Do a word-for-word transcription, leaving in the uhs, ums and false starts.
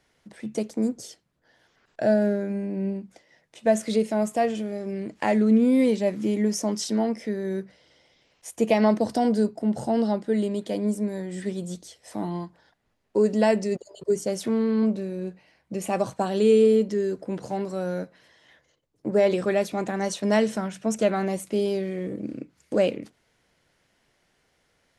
plus technique. Euh, puis parce que j'ai fait un stage euh, à l'ONU et j'avais le sentiment que c'était quand même important de comprendre un peu les mécanismes juridiques. Enfin, au-delà de, des négociations, de, de savoir parler, de comprendre euh, ouais, les relations internationales. Enfin, je pense qu'il y avait un aspect, euh, ouais,